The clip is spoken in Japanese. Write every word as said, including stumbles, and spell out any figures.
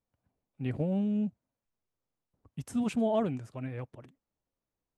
日本、五つ星もあるんですかね、やっぱり。